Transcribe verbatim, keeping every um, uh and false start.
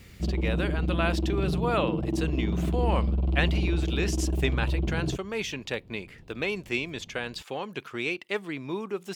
together, and the last two as well. It's a new form. And he used Liszt's thematic transformation technique. The main theme is transformed to create every mood of the